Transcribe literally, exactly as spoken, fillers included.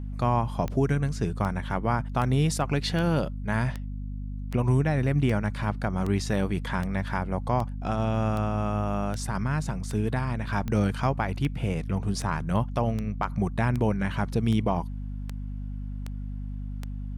ก็ขอพูดเรื่องหนังสือก่อนนะครับว่าตอนนี้ Stock Lecture นะลงทุนได้ในเล่มเดียวนะครับกลับมารีเซลอีกครั้งนะครับแล้วก็สามารถสั่งซื้อได้นะครับโดยเข้าไปที่เพจลงทุนศาสตร์เนาะตรงปักหมุดด้านบนนะครับจะมีบอก